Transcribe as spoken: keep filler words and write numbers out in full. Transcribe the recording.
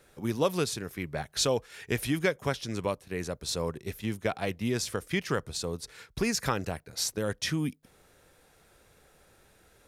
We love listener feedback. So if you've got questions about today's episode, if you've got ideas for future episodes, please contact us. There are two